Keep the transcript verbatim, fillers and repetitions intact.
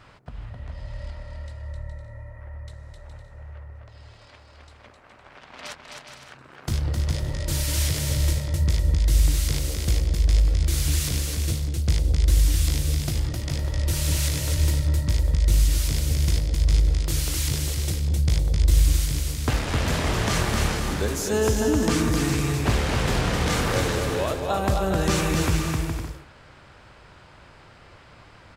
This is a movie, that's what I believe.